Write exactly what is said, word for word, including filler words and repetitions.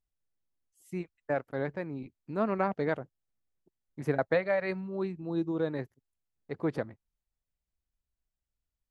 Similar, pero esta ni... No, no la vas a pegar. Y si la pega, eres muy, muy duro en esto. Escúchame.